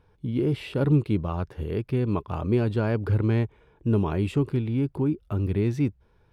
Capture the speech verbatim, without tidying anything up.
یہ شرم کی بات ہے کہ مقامی عجائب گھر میں نمائشوں کے لیے کوئی انگریزی